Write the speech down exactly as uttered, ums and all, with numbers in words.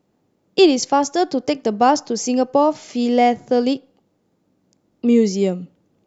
it is faster to take the bus to Singapore Philatelic Museum